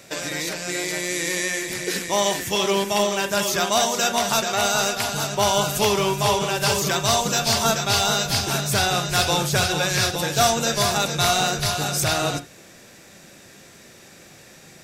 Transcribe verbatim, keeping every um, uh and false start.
ما فرو ماند از جمال محمد، ما فرو ماند از جمال محمد، صبر نباشد به امتداد محمد. صبر